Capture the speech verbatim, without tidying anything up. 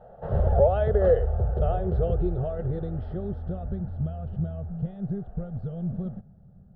Friday. I'm talking hard-hitting, show-stopping, smash-mouth, Kansas Prep Zone football.